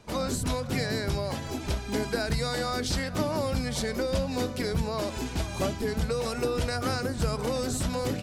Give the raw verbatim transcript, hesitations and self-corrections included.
اسمك ما دریای عاشقان شنو که ما خاطر لولو نهر جا اسمك